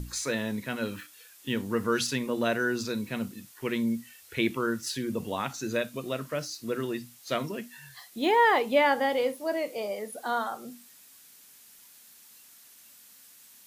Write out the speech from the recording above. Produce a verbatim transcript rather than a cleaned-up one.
and kind of, you know, reversing the letters and kind of putting paper to the blocks. Is that what letterpress literally sounds like? Yeah, yeah, that is what it is. Um,